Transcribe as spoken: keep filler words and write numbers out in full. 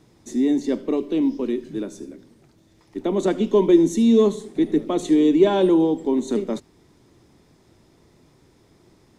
Presidencia pro tempore de la CELAC. Estamos aquí convencidos que este espacio de diálogo, concertación,